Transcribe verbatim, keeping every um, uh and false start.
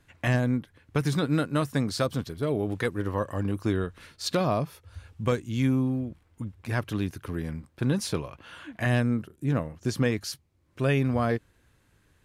And but there's no, no nothing substantive. Oh, well, we'll get rid of our, our nuclear stuff, but you have to leave the Korean Peninsula. And, you know, this may explain why